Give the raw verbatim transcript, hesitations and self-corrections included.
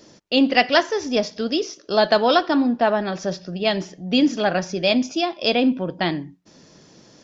Entre classes i estudis, la tabola que muntaven els estudiants dins la residència era important.